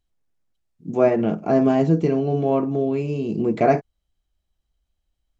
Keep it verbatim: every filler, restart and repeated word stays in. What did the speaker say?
Bueno, además de eso tiene un humor muy, muy característico